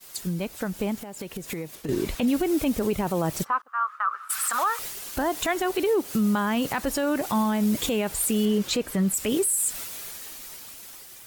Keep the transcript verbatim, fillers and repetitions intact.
From Nick from Fantastic History of Food. And you wouldn't think that we'd have a lot to talk about that was similar, but turns out we do. My episode on K F C Chicks in Space